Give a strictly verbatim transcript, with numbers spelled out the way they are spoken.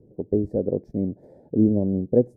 päťdesiatročným významným predstaviteľom